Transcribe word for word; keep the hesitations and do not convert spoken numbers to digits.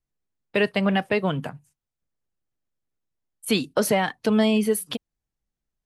Pero tengo una pregunta. Sí, o sea, tú me dices que